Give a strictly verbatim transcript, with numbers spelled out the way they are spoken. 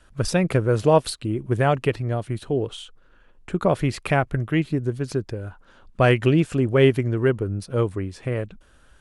Vasenka Veslovsky, without getting off his horse, took off his cap and greeted the visitor by gleefully waving the ribbons over his head.